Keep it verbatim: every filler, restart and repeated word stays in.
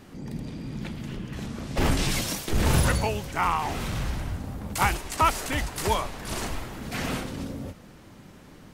Triple down! Fantastic work!